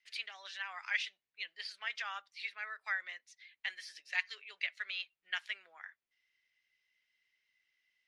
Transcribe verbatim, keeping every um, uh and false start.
fifteen dollars an hour. I should, you know, this is my job, here's my requirements, and this is exactly what you'll get from me, nothing more.